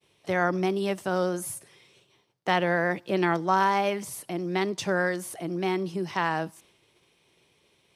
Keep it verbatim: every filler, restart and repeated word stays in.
There are many of those that are in our lives and mentors and men who have